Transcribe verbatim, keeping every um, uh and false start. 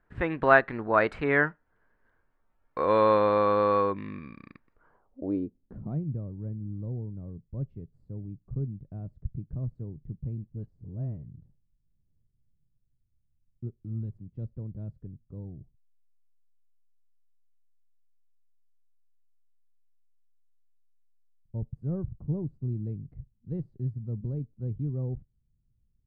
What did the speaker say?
thing black and white here. Um, we kinda ran low on our budget, so we couldn't ask Picasso to paint this land. L listen, just don't ask and go. Observe closely, Link. This is the blade the hero